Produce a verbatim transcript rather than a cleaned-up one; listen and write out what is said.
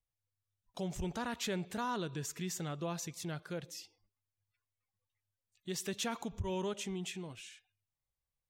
confruntarea centrală descrisă în a doua secțiune a cărții este cea cu prorocii mincinoși.